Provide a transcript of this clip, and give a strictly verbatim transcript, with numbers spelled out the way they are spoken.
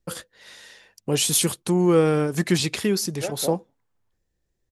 Moi, je suis surtout, euh, vu que j'écris aussi des D'accord. chansons,